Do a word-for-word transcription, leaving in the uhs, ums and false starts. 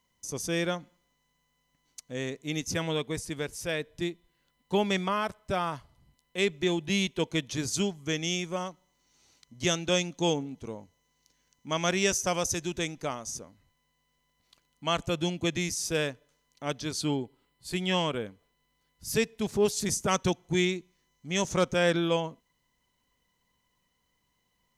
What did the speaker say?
Stasera eh, iniziamo da questi versetti. Come Marta ebbe udito che Gesù veniva, gli andò incontro, ma Maria stava seduta in casa. Marta dunque disse a Gesù: Signore, se tu fossi stato qui, mio fratello